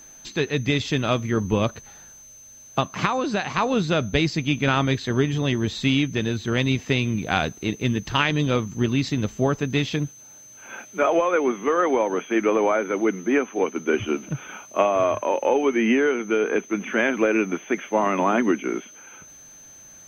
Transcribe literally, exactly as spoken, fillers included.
edition of your book. Um, how is that? How was uh, Basic Economics originally received, and is there anything uh, in, in the timing of releasing the fourth edition? No, well, it was very well received. Otherwise, there wouldn't be a fourth edition. uh, over the years, the, it's been translated into six foreign languages.